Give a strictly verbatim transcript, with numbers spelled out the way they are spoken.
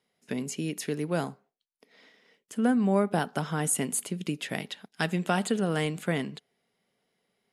spoons he eats really well. To learn more about the high sensitivity trait, I've invited Elaine Friend.